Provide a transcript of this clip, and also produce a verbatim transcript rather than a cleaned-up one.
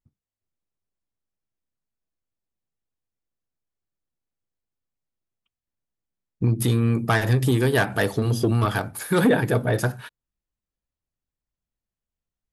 จริงๆไปทั้งทีก็อยากไปคุ้มๆอะครับก็อยากจะไปสัก